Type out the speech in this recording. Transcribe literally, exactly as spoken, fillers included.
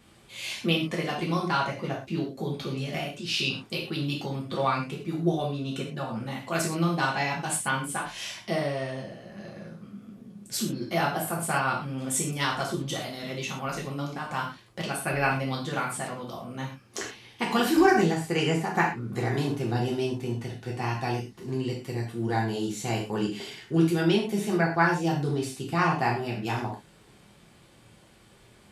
mentre la prima ondata è quella più contro gli eretici e quindi contro anche più uomini che donne. Ecco, la seconda ondata è abbastanza, eh, sul, è abbastanza mh, segnata sul genere, diciamo. La seconda ondata per la stragrande maggioranza erano donne. Ecco, la figura della strega è stata veramente variamente interpretata in letteratura nei secoli. Ultimamente sembra quasi addomesticata. Noi abbiamo